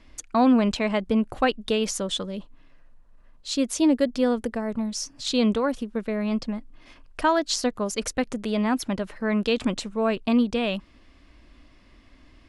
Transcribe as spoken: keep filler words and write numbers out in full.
His own winter had been quite gay socially. She had seen a good deal of the Gardners. She and Dorothy were very intimate. College circles expected the announcement of her engagement to Roy any day.